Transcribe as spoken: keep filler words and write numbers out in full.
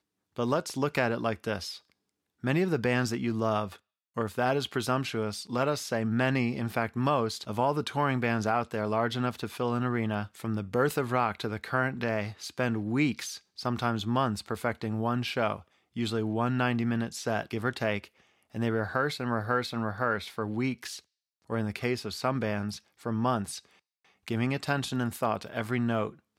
But let's look at it like this. Many of the bands that you love, or if that is presumptuous, let us say many, in fact most, of all the touring bands out there large enough to fill an arena, from the birth of rock to the current day, spend weeks, sometimes months, perfecting one show, usually one ninety-minute set, give or take, and they rehearse and rehearse and rehearse for weeks, or in the case of some bands, for months, giving attention and thought to every note,